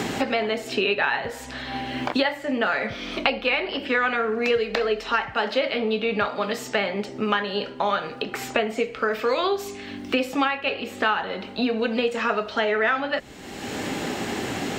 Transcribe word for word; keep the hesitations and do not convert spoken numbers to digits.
recommend this to you guys. Yes and no. Again, if you're on a really, really tight budget and you do not want to spend money on expensive peripherals, this might get you started. You would need to have a play around with it.